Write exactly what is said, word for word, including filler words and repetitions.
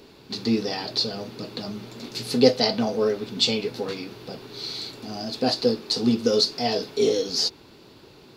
to do that. So, but um, if you forget that, don't worry, we can change it for you. But uh, it's best to, to leave those as is.